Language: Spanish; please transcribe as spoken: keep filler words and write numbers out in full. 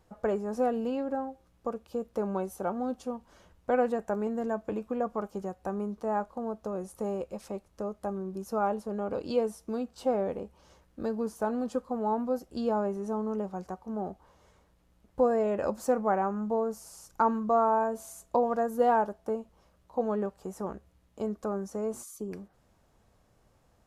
aprecio hacia el libro porque te muestra mucho, pero ya también de la película porque ya también te da como todo este efecto también visual, sonoro, y es muy chévere. Me gustan mucho como ambos, y a veces a uno le falta como poder observar ambos, ambas obras de arte como lo que son. Entonces sí.